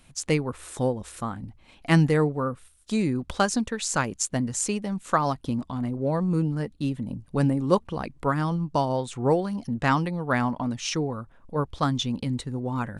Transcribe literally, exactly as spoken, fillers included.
They were full of fun, and there were few pleasanter sights than to see them frolicking on a warm moonlit evening, when they looked like brown balls rolling and bounding around on the shore or plunging into the water.